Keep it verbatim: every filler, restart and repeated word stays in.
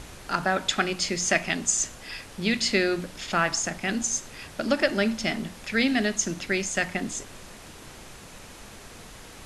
about twenty-two seconds. YouTube, five seconds. But look at LinkedIn, three minutes and three seconds.